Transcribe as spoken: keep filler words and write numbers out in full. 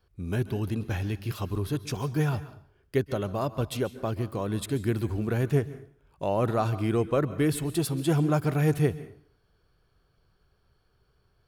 میں دو دن پہلے کی خبروں سے چونک گیا کہ طلبہ پچئیپّا کے کالج کے گرد گھوم رہے تھے اور راہگیروں پر بے سوچے سمجھے حملہ کر رہے تھے۔